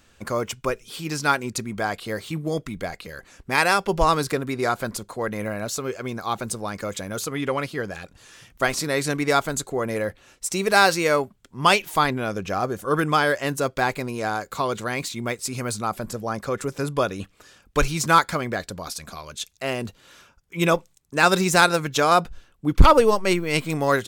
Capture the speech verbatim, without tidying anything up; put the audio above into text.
coach, but he does not need to be back here. He won't be back here. Matt Applebaum is going to be the offensive coordinator. I know some, I mean, the offensive line coach. I know some of you don't want to hear that. Frank Cignetti is going to be the offensive coordinator. Steve Addazio might find another job. If Urban Meyer ends up back in the uh, college ranks, you might see him as an offensive line coach with his buddy, but he's not coming back to Boston College. And, you know, now that he's out of a job, we probably won't be making more